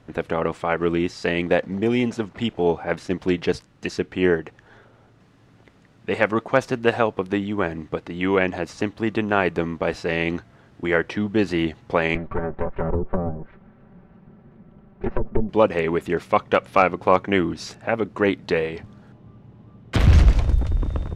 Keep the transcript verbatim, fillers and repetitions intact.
Grand Theft Auto five release, saying that millions of people have simply just disappeared. They have requested the help of the U N, but the U N has simply denied them by saying, "We are too busy playing Grand Theft Auto five. This has been Bloodhay with your fucked up five o'clock news. Have a great day.